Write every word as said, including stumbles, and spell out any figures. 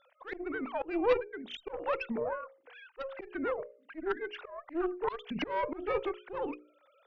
Great women Hollywood and so much more. Let's get to know. Peter Hitchcock, your first job was as a scout.